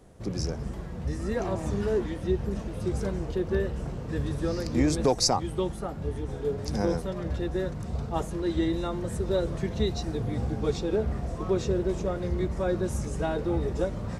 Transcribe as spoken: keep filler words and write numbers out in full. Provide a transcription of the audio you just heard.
bize. Dizi aslında yüz yetmiş yüz seksen ülkede televizyona girmesi, yüz doksan. yüz doksan özür diliyorum. yüz doksan evet. ülkede aslında yayınlanması da Türkiye için de büyük bir başarı. Bu başarıda şu an en büyük fayda sizlerde olacak.